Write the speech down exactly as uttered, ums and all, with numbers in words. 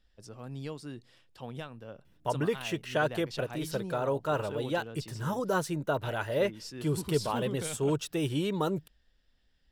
之后你又是同样的 public शिक्षा के प्रति सरकारों का रवैया इतना उदासीनता भरा है कि उसके बारे में सोचते ही मन